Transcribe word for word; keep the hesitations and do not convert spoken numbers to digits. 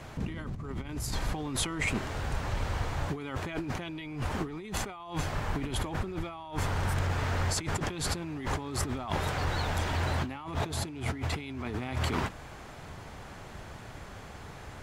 D A R T prevents full insertion. With our patent pending relief valve, we just open the valve, seat the piston, reclose the valve. Now the piston is retained by vacuum.